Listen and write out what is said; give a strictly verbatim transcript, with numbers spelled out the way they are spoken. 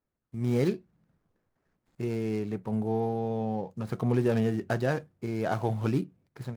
miel, eh, le pongo, no sé cómo le llamen allá, eh, ajonjolí, que se